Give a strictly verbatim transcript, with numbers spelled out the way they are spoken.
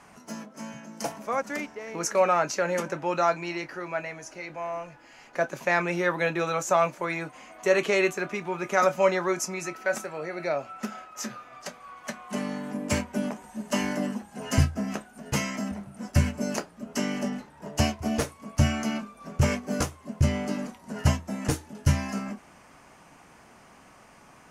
For three days. What's going on? Chilling here with the Bulldog Media Crew. My name is K-Bong. Got the family here. We're going to do a little song for you dedicated to the people of the California Roots Music Festival. Here we go.